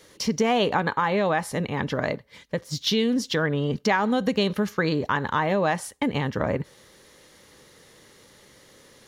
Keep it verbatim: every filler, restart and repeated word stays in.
today on iOS and Android. That's June's Journey. Download the game for free on iOS and Android.